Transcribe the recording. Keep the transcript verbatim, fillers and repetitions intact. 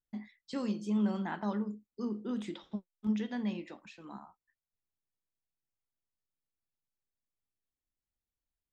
就已经能拿到录录录取通知的那一种，是吗？